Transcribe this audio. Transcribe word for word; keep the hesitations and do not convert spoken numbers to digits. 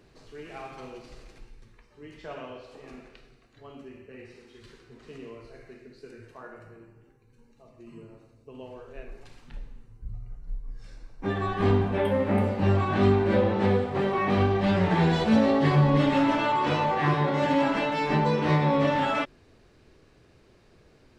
three altos, three cellos, and one big bass, which is continuous, actually considered part of the of the uh, the lower end.